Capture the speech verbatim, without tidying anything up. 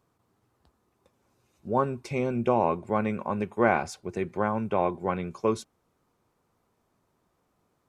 One tan dog running on the grass with a brown dog running close